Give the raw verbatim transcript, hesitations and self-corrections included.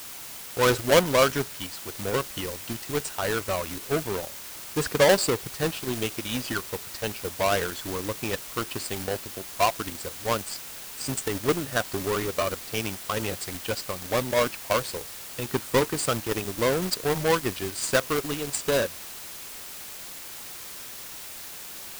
or is one larger piece with more appeal due to its higher value overall. This could also potentially make it easier for potential buyers who are looking at purchasing multiple properties at once, since they wouldn't have to worry about obtaining financing just on one large parcel, and could focus on getting loans or mortgages separately instead.